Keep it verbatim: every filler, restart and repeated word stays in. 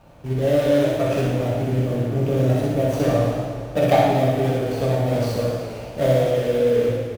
facendo un attimino il punto della situazione per capire anche dove sono messo. Eh,